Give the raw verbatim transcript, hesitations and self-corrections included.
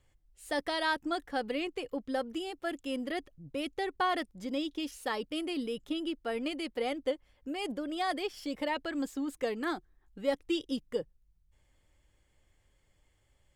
सकारात्मक खबरें ते उपलब्धियें पर केंदरत बेहतर भारत जनेही किश साइटें दे लेखें गी पढ़ने दे परैंत्त में दुनिया दे शिखरै पर मसूस करनां। व्यक्ति इक